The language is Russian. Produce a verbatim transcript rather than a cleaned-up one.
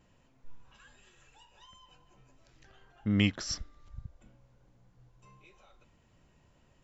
микс